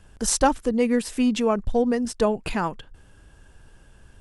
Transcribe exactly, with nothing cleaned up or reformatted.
The stuff the niggers feed you on Pullmans don't count.